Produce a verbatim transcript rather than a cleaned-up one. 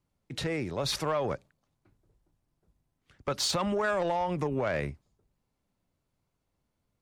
T, let's throw it. But somewhere along the way,